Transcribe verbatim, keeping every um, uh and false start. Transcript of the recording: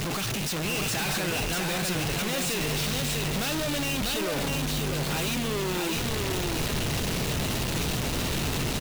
כל כך קיצוני, צעק על אדם באמצע בית הכנסת, מה היו המניעים שלו? האם הוא...